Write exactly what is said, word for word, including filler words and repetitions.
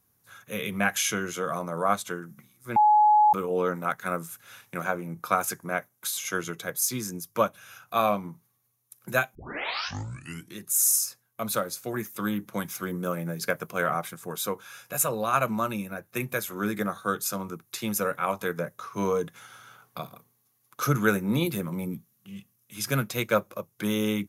a Max Scherzer on their roster, even a bit older and not kind of, you know, having classic Max Scherzer type seasons. But um, that it's, I'm sorry, it's forty-three point three million dollars that he's got the player option for. So that's a lot of money. And I think that's really going to hurt some of the teams that are out there that could, uh, could really need him. I mean, he's going to take up a big